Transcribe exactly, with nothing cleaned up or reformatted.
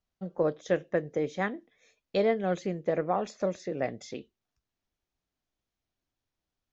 Un cot serpentejant eren els intervals del silenci.